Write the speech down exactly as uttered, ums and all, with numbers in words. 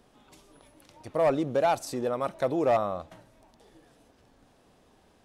che prova a liberarsi della marcatura